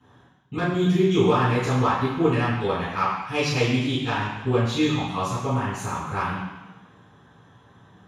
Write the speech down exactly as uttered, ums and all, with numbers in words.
มันมีทริคอยู่ว่าในจังหวะที่พูดแนะนำตัวนะครับให้ใช้วิธีการทวนชื่อของเขาสักประมาณสามครั้ง